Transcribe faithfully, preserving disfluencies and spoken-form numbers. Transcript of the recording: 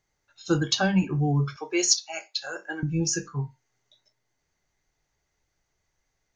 for the Tony Award for Best Actor in a Musical.